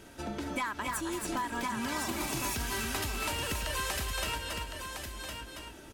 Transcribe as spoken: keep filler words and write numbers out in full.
دعوتی برای